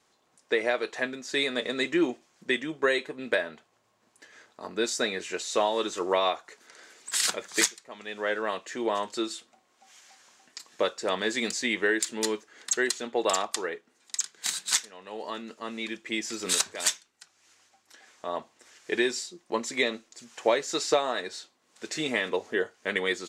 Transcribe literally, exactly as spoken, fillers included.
they have a tendency, and they, and they do, they do break and bend. Um, this thing is just solid as a rock. I think it's coming in right around two ounces. But um, as you can see, very smooth, very simple to operate. You know, no un unneeded pieces in this guy. Um, it is, once again, twice the size. The T-handle here, anyways, is